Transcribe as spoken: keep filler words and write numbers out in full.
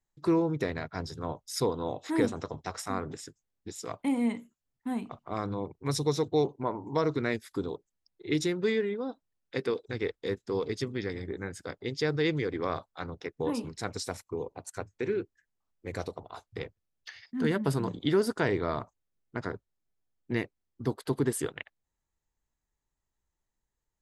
クロみたいな感じの層の服屋さんとかもたくさんあるんですよ、実は。ええ、はい。あ、あの、まあ、そこそこ、まあ、悪くない服の、エイチアンドエム よりは、えっと、だけ、えっと、エイチアンドエム じゃなくて、何ですか、エイチアンドエム よりは、あの、結構、はい。その、ちゃんとした服を扱ってるメーカーとかもあって、うん、でもやっぱその、うん、色使いが、なんか、ね、独特ですよね。